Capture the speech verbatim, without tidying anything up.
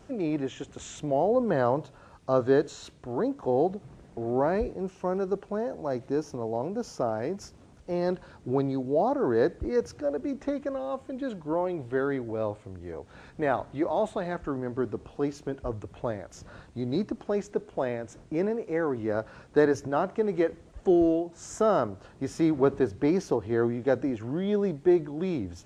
What we need is just a small amount of it sprinkled right in front of the plant like this and along the sides. And when you water it, it's going to be taken off and just growing very well from you. Now, you also have to remember the placement of the plants. You need to place the plants in an area that is not going to get full sun. You see with this basil here, you got these really big leaves.